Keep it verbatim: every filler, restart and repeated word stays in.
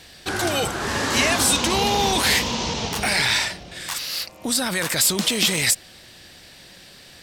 Je vzduch! Uzávierka súťaže je